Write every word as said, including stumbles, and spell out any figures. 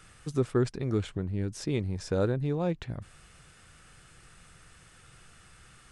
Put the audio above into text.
was the first Englishman he had seen, he said, and he liked him.